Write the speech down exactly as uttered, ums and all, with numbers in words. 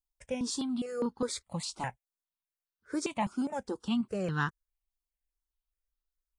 不天心流をこしっこした。藤田文元県警は、